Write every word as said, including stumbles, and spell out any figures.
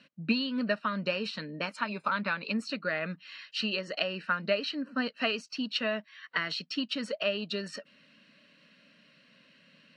being the foundation. That's how you find her on Instagram. She is a foundation phase teacher. Uh, she teaches ages